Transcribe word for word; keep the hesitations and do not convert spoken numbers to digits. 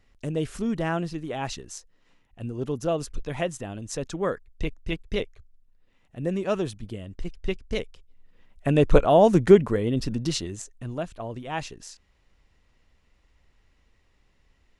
and they flew down into the ashes. And the little doves put their heads down and set to work, pick, pick, pick. And then the others began, pick, pick, pick. And they put all the good grain into the dishes and left all the ashes.